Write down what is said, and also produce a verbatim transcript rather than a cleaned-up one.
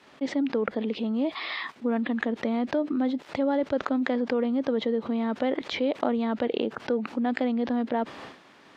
इसे हम तोड़ कर लिखेंगे, गुणनखंड करते हैं। तो मध्य वाले पद को हम कैसे तोड़ेंगे, तो बच्चों देखो यहाँ पर छः और यहाँ पर एक, तो गुना करेंगे तो हमें प्राप्त